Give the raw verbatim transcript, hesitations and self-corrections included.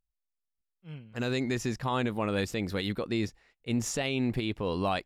Mm. And I think this is kind of one of those things where you've got these insane people like